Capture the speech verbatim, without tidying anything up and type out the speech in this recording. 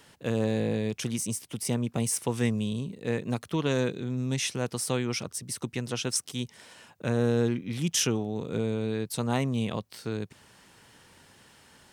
czyli z instytucjami państwowymi, na który, myślę, to sojusz arcybiskup Jędraszewski liczył co najmniej od